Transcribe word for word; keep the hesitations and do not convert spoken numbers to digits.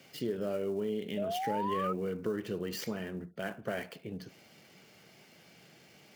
This year, though, we in Australia were brutally slammed back, back into